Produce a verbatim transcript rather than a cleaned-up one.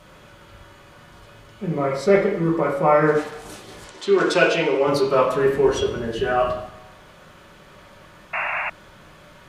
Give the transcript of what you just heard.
In my second group I fired, two are touching and one's about three-fourths of an inch out.